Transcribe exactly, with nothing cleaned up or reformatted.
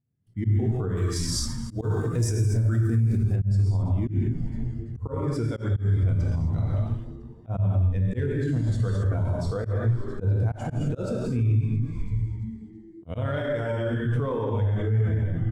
Beautiful phrase. Work as if everything depends upon you. Pray as if everything depends upon God. Um, and there he's trying to strike a balance, right? The detachment doesn't mean, all right, God, you're in control, I can do anything.